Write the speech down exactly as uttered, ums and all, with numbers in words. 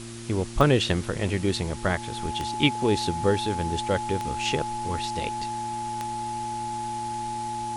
He will punish him for introducing a practice which is equally subversive and destructive of ship or state.